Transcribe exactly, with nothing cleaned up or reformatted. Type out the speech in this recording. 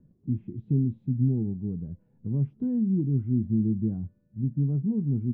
тысяча девятьсот семьдесят седьмого года. Во что я верю, жизнь любя? Ведь невозможно жить